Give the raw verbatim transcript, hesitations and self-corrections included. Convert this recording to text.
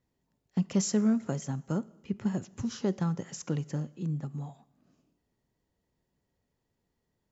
At Caceres, for example, people have pushed her down the escalator in the mall.